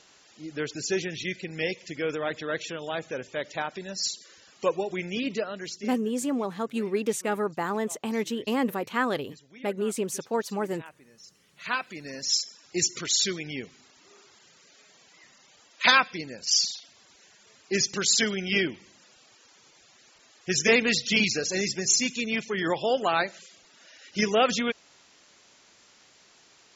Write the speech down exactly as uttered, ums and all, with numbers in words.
There's decisions you can make to go the right direction in life that affect happiness. But what we need to understand... Magnesium will help you rediscover balance, energy, and vitality. Magnesium supports more than... Happiness. Happiness is pursuing you. Happiness is pursuing you. His name is Jesus, and He's been seeking you for your whole life. He loves you.